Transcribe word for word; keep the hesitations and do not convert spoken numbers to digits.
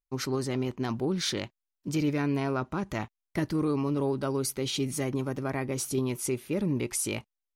Ушло заметно больше. Деревянная лопата, которую Мунро удалось тащить с заднего двора гостиницы в Фернбексе,